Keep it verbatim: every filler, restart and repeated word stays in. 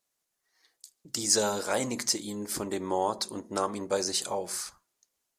Dieser reinigte ihn von dem Mord und nahm ihn bei sich auf.